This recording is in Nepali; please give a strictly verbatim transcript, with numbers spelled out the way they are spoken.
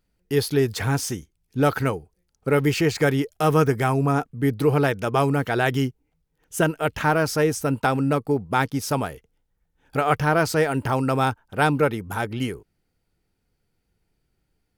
यसले झाँसी, लखनऊ र विशेष गरी अवध गाउँमा विद्रोहलाई दबाउनका लागि सन् अठार सय सन्ताउन्नको बाँकी समय र अठार सय अन्ठाउन्नमा राम्ररी भाग लियो।